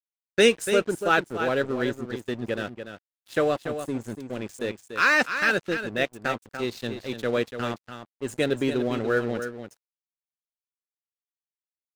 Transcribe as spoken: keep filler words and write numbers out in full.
think Slip and Slide, for whatever reason, just isn't going to show up in season twenty-six. I kind of think the next competition, H O H comp, is going to be the one where everyone's